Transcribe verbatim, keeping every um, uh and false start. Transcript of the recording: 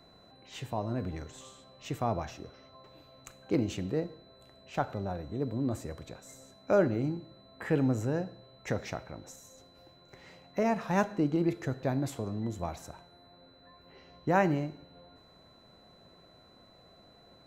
şifalanabiliyoruz. Şifa başlıyor. Gelin şimdi şakralarla ilgili bunu nasıl yapacağız? Örneğin kırmızı kök şakramız. Eğer hayatla ilgili bir köklenme sorunumuz varsa, yani